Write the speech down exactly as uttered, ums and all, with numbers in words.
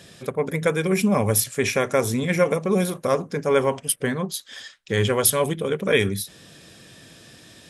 Não tá pra brincadeira hoje não. Vai se fechar a casinha e jogar pelo resultado, tentar levar para os pênaltis, que aí já vai ser uma vitória para eles.